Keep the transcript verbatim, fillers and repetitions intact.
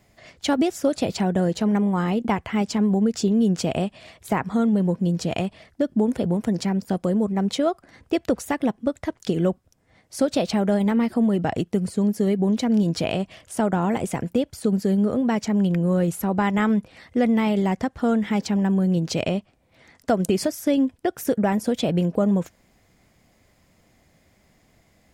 cho biết số trẻ chào đời trong năm ngoái đạt hai trăm bốn mươi chín nghìn trẻ, giảm hơn mười một nghìn trẻ, tức bốn phẩy bốn phần trăm so với một năm trước, tiếp tục xác lập mức thấp kỷ lục. Số trẻ chào đời năm hai không một bảy từng xuống dưới bốn trăm nghìn trẻ, sau đó lại giảm tiếp xuống dưới ngưỡng ba trăm nghìn người sau ba năm, lần này là thấp hơn hai trăm năm mươi nghìn trẻ. Tổng tỷ suất sinh, tức dự đoán số trẻ bình quân một